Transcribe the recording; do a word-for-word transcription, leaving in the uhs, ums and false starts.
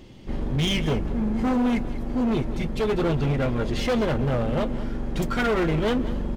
미등, 흠이, 흠이 뒤쪽에 들어온 등이란 말이죠. 시험에 안 나와요. 두 칸을 올리면